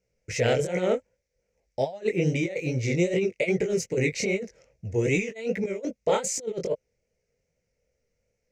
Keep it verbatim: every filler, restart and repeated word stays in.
हुशार जाणा, all India engineering entrance परिक्षेंत बरी रँक मेळोवन पास जालो तो.